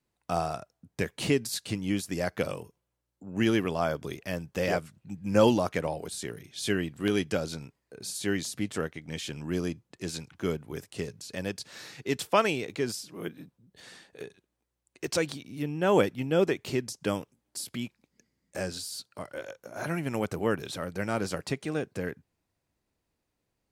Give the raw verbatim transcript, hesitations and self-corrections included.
uh, their kids can use the Echo really reliably, and they yep. have no luck at all with Siri. Siri really doesn't. Siri's speech recognition really isn't good with kids, and it's it's funny because it's like you know it. You know that kids don't speak as I don't even know what the word is. Are they're not as articulate? They're